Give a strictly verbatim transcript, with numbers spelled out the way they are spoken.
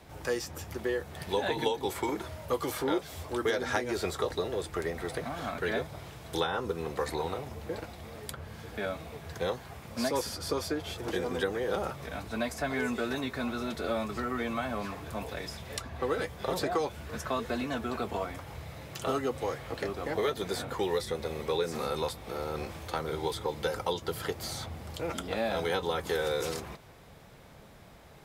taste the beer. Local yeah, local food. Local food. Yeah. We're we had haggis in Scotland. It was pretty interesting. Ah, pretty okay. good. Lamb in Barcelona. Yeah. Yeah. Yeah. Next sausage in, in Germany. Yeah. Yeah. The next time you're in Berlin, you can visit uh, the brewery in my home home place. Oh really? What's oh, it yeah. called? It's called Berliner Bürgerbräu. Bürgerbräu. Okay. Bürgerbräu. We went to this cool restaurant in Berlin uh, last uh, time. It was called Der Alte Fritz. Yeah. yeah. And we had like a